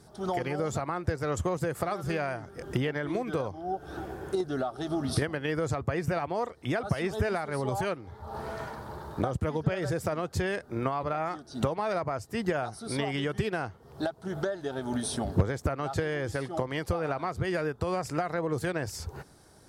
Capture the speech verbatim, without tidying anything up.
Queridos amantes de los Juegos de Francia y en el mundo, bienvenidos al país del amor y al país de la revolución. No os preocupéis, esta noche no habrá toma de la Bastilla ni guillotina. Pues esta noche es el comienzo de la más bella de todas las revoluciones.